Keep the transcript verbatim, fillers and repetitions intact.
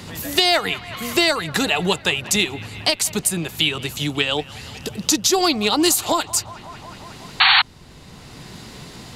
very, very good at what they do. Experts in the field, if you will, to join me on this hunt.